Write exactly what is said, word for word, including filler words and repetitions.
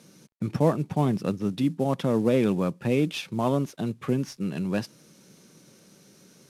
Important points on the Deepwater Rail were Page, Mullens and Princeton in West.